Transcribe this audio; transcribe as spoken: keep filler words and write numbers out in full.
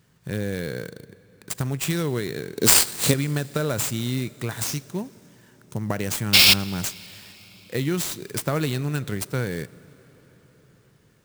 Eh, está muy chido, güey. Es heavy metal así clásico, con variaciones nada más. Ellos, estaba leyendo una entrevista de